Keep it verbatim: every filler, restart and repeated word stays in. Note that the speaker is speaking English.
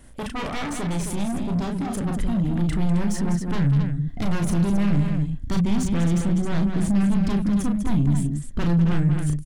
It will also be seen that the difference of opinion between those who are born and those who deny that this race of life is not a difference of things, but of words.